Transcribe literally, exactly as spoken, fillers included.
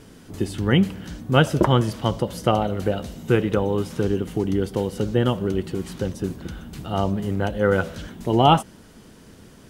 this ring. Most of the times these pump tops start at about thirty dollars, thirty to forty US dollars, so they're not really too expensive um, in that area. The last